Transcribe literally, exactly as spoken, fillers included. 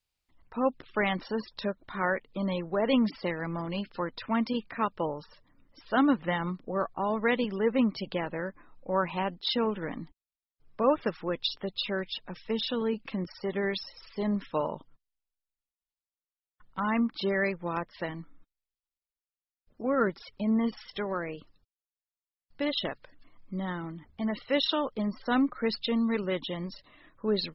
Pope Francis took part in a wedding ceremony for twenty couples. Some of them were already living together or had children, both of which the Church officially considers sinful. I'm Jerry Watson. Words in this story. Bishop, noun, an official in some Christian religions who is